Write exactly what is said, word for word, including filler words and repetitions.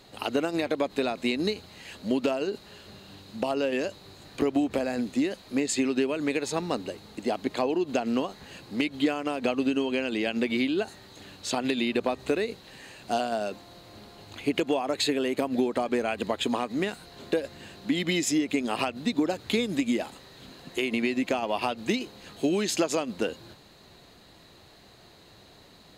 අද නම් යටපත් වෙලා තියෙන්නේ මුදල්, බලය, ප්‍රභූ පැලැන්තිය මේ සියලු දේවල් මේකට සම්බන්ධයි. ඉතින් අපි කවුරුත් දන්නවා මිග්ඥානා ගනුදෙනුව ගැන ලියන්න ගිහිල්ලා සන්නේ ලීඩ පත්තරේ හිටපු ආරක්ෂක ලේකම් ගෝඨාභය රාජපක්ෂ මහත්මයාට බී බී සී එකෙන් අහද්දි ගොඩක් කේන්ති ගියා. ඒ නිවේදිකාව අහද්දි who is ලසන්ත